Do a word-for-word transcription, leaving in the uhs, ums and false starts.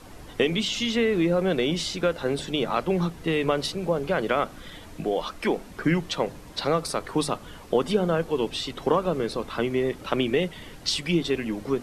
엠비씨 취재에 의하면 A씨가 단순히 아동학대만 신고한 게 아니라 뭐 학교, 교육청, 장학사, 교사 어디 하나 할 것 없이 돌아가면서 담임의, 담임의 직위해제를 요구했다.